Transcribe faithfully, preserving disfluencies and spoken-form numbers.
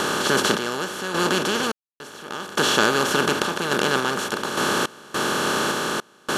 to, to deal with, so we'll be dealing with this throughout the show. We'll sort of be popping them in amongst the